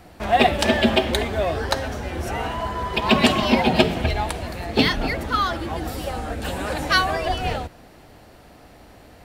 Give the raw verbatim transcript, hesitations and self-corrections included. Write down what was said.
Hey, where you going? Right here. Get off of it. Yep, you're tall. You can see over here. How are you?